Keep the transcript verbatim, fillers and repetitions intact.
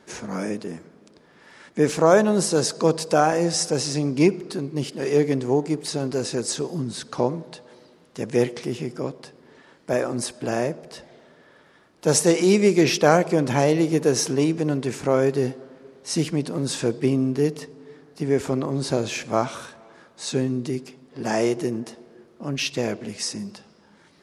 Freude. Wir freuen uns, dass Gott da ist, dass es ihn gibt und nicht nur irgendwo gibt, sondern dass er zu uns kommt, der wirkliche Gott, bei uns bleibt, dass der ewige, starke und heilige das Leben und die Freude sich mit uns verbindet, die wir von uns aus schwach, sündig, leidend und sterblich sind.